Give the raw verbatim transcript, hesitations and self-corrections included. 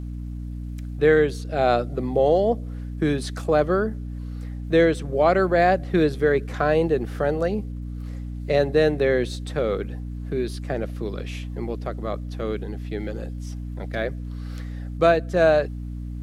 There's uh, the mole, who's clever. There's water rat, who is very kind and friendly. And then there's toad, who's kind of foolish. And we'll talk about toad in a few minutes, okay? But uh,